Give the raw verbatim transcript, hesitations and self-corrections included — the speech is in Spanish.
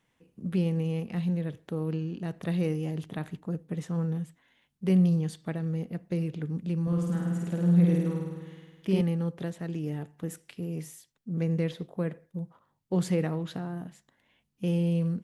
viene a generar toda la tragedia del tráfico de personas, de niños para me- a pedir lim- limosnas. Las mujeres no tienen otra salida, pues que es vender su cuerpo o ser abusadas. Em,